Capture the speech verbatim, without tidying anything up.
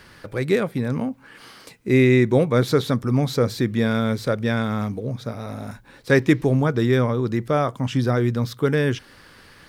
après-guerre finalement. Et bon, ben ça simplement, ça c'est bien, ça a bien, bon, ça, ça a été pour moi d'ailleurs au départ quand je suis arrivé dans ce collège.